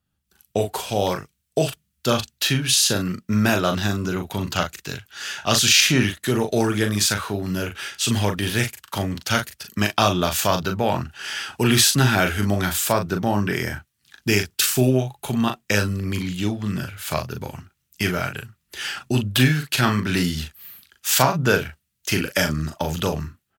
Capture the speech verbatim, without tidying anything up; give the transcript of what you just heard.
och har åtta tusen mellanhänder och kontakter. Alltså kyrkor och organisationer som har direkt kontakt med alla fadderbarn. Och lyssna här hur många fadderbarn det är. Det är två komma en miljoner fadderbarn i världen. Och du kan bli fadder till en av dem